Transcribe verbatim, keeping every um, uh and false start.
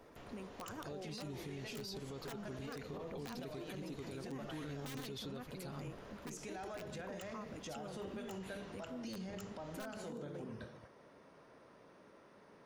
Oggi si definisce osservatore politico, oltre che critico della cultura in ambito sudafricano. इसके अलावा जड़ है चार सौ रुपए कुंटल, पत्ती है पंद्रह सौ रुपए कुंटल।